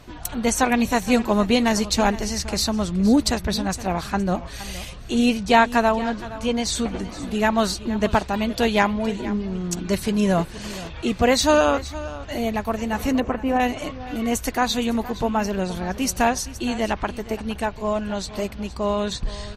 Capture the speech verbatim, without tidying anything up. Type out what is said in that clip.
de esta organización, como bien has dicho antes, es que somos muchas personas trabajando y ya cada uno tiene su, digamos, departamento ya muy um, definido. Y por eso eh, la coordinación deportiva, en este caso yo me ocupo más de los regatistas y de la parte técnica con los técnicos,